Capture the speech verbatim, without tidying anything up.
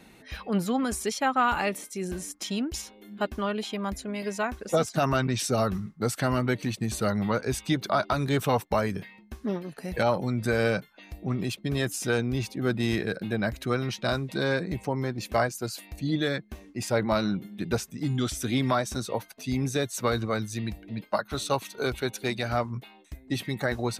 Und Zoom ist sicherer als dieses Teams, hat neulich jemand zu mir gesagt. Ist das, das kann man nicht sagen. Das kann man wirklich nicht sagen, weil es gibt Angriffe auf beide. Hm, okay. Ja, und, äh, und ich bin jetzt äh, nicht über die, den aktuellen Stand äh, informiert. Ich weiß, dass viele, ich sage mal, dass die Industrie meistens auf Teams setzt, weil, weil sie mit, mit Microsoft äh, Verträge haben. Ich bin kein großer